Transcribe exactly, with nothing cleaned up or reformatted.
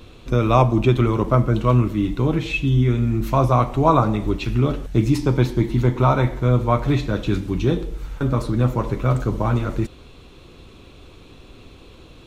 la bugetul european pentru anul viitor și în faza actuală a negocierilor există perspective clare că va crește acest buget. A subliniat foarte clar că banii ar trebui